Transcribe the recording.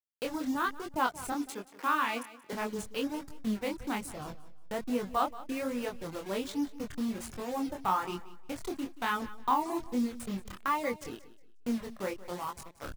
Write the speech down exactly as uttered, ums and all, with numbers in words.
It was not without some surprise that I was able to convince myself that the above theory of the relations between the soul and the body is to be found almost in its entirety in the great philosopher.